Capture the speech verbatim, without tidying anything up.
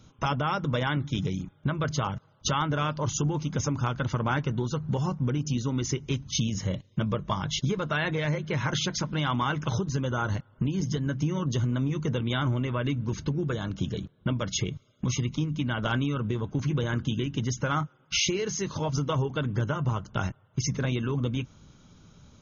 तादाद बयान की गई। नंबर चार, चांद रात और सुबह की कसम खाकर फरमाया कि दोज़ख बहुत बड़ी चीजों में से एक चीज है। नंबर पांच, ये बताया गया है कि हर शख्स अपने अमाल का खुद जिम्मेदार है। नीज जन्नतियों और जहन्नमियों के दरमियान होने वाली गुफ्तगू बयान की गई। नंबर छह, मुशरिकीन की नादानी और बेवकूफी बयान की गई कि जिस तरह शेर से खौफजदा होकर गधा भागता है, इसी तरह ये लोग नबी